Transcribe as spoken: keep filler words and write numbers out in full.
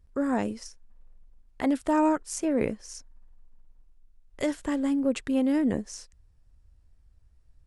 Rise, and if thou art serious, if thy language be in earnest,